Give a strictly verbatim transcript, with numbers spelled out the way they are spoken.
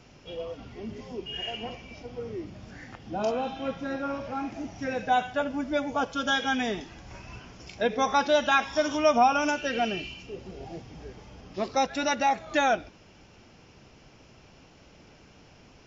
Doctor বুঝবে পোকাচ্চোদা এখানে, এই পোকাচ্চোদা ডাক্তার গুলো ভালো না তো এখানে, পোকাচ্চোদা ডাক্তার।